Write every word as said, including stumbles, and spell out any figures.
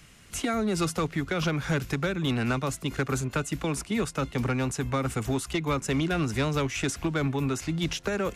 Oficjalnie został piłkarzem Herty Berlin. Napastnik reprezentacji Polski, ostatnio broniący barw włoskiego A C Milan, związał się z klubem Bundesligi cztero